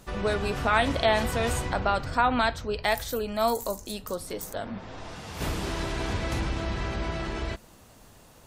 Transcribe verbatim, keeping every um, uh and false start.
where we find answers about how much we actually know of ecosystem.